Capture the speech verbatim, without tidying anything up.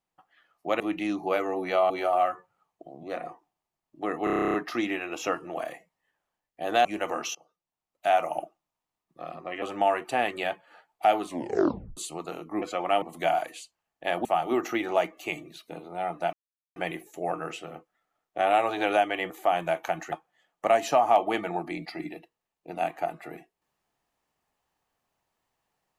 Whatever we do, whoever we are, we are, you know, we're, we're treated in a certain way. And that's universal at all. Uh, like I was in Mauritania, I was with a group so when I was with guys, and we fine. We were treated like kings because there aren't that many foreigners, uh, and I don't think there are that many who find that country. But I saw how women were being treated in that country.